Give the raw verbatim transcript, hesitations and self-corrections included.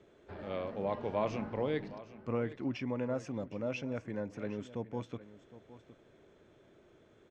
ovako važan projekt. Projekt Učimo nenasilna ponašanja financiran je u sto posto